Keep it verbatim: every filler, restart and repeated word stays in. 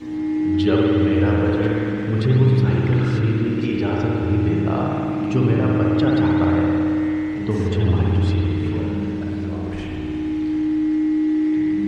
जब मेरा बजट मुझे वो साइकिल खरीदने की इजाज़त नहीं देता जो मेरा बच्चा चाहता है, तो मुझे मायूसी होती है।